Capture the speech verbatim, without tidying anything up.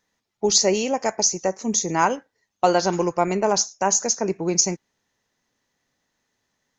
Posseir la capacitat funcional pel desenvolupament de les tasques que li puguin ser encomaniades.